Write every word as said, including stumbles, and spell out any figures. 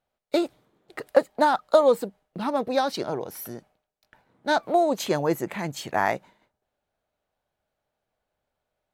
哎，呃，那俄罗斯他们不邀请俄罗斯，那目前为止看起来，